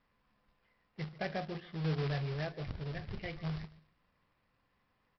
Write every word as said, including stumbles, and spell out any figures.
Destaca por su regularidad ortográfica y consistencia.